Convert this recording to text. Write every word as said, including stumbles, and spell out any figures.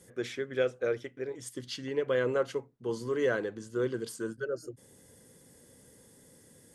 Yaklaşıyor. Biraz erkeklerin istifçiliğine bayanlar çok bozulur yani. Bizde öyledir. Sizde nasıl?